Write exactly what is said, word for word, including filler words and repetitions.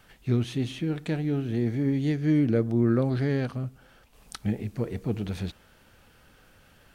Yo, c'est sûr, car yo, j'ai vu, j'ai vu la boulangère. Et, et, pas, et pas tout à fait.